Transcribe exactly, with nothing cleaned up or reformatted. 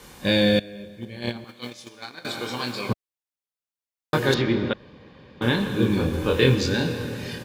Eh, primer amb Antoni Siurana, després amb Àngel. Que hagi vingut, eh? Fa temps, eh?